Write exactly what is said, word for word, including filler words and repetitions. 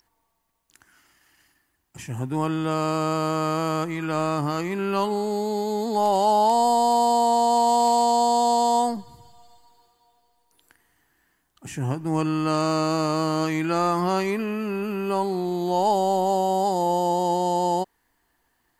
أشهد أن لا إله إلا الله أشهد أن لا إله إلا الله